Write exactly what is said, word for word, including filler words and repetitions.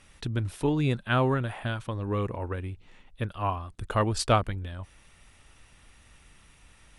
It had been fully an hour and a half on the road already, and ah, the car was stopping now.